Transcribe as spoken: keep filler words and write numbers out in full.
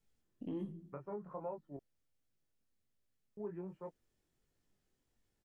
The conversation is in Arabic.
مم. بس قلت خلاص. اول يوم شغل